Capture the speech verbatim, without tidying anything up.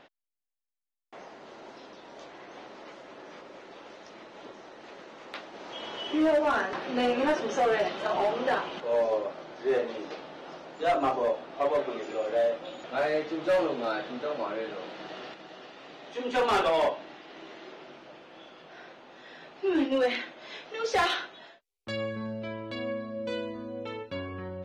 你好啊，你那宿舍嘞，就我们的。哦，是你，要嘛不，我不不离了嘞。哎，就走路嘛，就走嘛那种。就走嘛咯。嗯，对，留下。